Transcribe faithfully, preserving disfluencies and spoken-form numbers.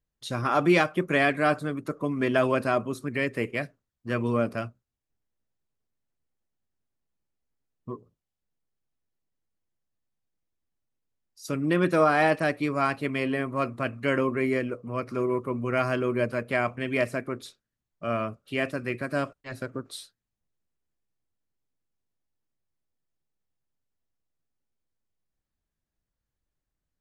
अच्छा हाँ, अभी आपके प्रयागराज में भी तो कुंभ मेला हुआ था, आप उसमें गए थे क्या जब हुआ था? सुनने में तो आया था कि वहां के मेले में बहुत भगदड़ हो रही है, लो- बहुत लोगों को बुरा हाल हो गया था। क्या आपने भी ऐसा कुछ आ, किया था, देखा था आपने ऐसा कुछ?